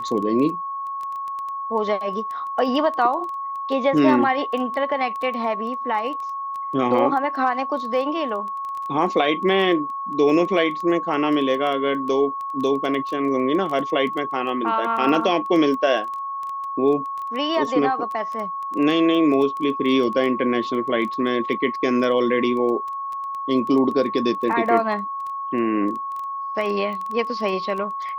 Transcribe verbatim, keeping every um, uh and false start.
हो जाएंगी। हो जाएगी। और ये बताओ कि जैसे हम्म। हमारी इंटरकनेक्टेड है भी फ्लाइट्स, हाँ तो हाँ। हमें खाने कुछ देंगे ये लोग? हाँ फ्लाइट में, दोनों फ्लाइट्स में खाना मिलेगा। अगर दो दो कनेक्शन होंगी ना, हर फ्लाइट में खाना हाँ मिलता है। हाँ खाना तो हाँ। आपको मिलता है वो फ्री या उसमें। देना होगा पैसे? नहीं नहीं, मोस्टली फ्री होता है इंटरनेशनल फ्लाइट्स में। टिकट के अंदर ऑलरेडी वो इंक्लूड करके देते हैं एड टिकट। ऑन है। हम्म। सही है, ये तो सही है। चलो